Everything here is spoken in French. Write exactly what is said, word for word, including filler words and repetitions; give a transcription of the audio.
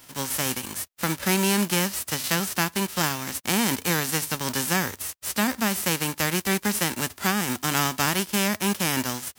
savings. From premium gifts to show-stopping flowers and irresistible desserts, start by saving thirty-three percent with Prime on all body care and candles.